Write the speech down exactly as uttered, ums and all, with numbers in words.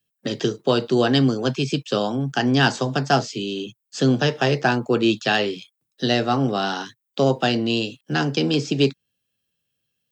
ได้ถูกปล่อยตัวในมื้อวันที่สิบสองกันยายนสองพันยี่สิบสี่ซึ่งไผๆต่างก็ดีใจและหวังว่าต่อไปนี้นางจะมีชีวิต